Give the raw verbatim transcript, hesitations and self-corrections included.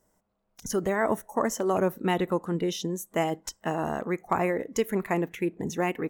So there are, of course, a lot of medical conditions that uh, require different kind of treatments, right? Re-